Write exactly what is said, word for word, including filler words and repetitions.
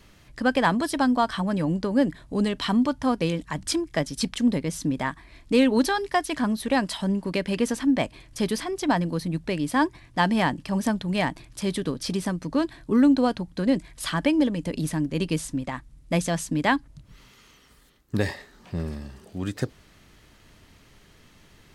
그 밖에 남부지방과 강원 영동은 오늘 밤부터 내일 아침까지 집중되겠습니다. 내일 오전까지 강수량 전국에 백에서 삼백, 제주 산지 많은 곳은 육백 이상, 남해안, 경상 동해안, 제주도, 지리산 부근, 울릉도와 독도는 사백 밀리미터 이상 내리겠습니다. 날씨였습니다. 네, 음, 우리 탭